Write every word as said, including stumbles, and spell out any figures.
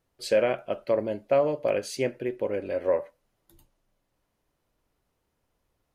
será atormentado para siempre por el error.